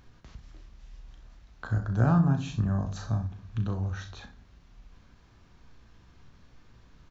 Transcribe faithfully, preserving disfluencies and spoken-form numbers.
когда начнется дождь